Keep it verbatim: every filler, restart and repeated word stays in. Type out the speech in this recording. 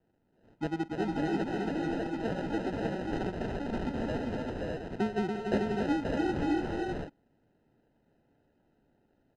Il y avait des